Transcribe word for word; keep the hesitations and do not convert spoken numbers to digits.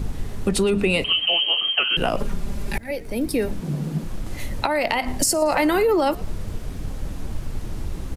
which looping it out. All right, thank you. All right, I, so I know you love